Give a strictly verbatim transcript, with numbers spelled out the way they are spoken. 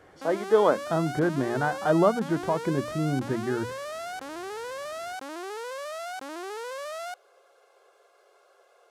How you doing? I'm good, man. I, I love as you're talking to teams that you're...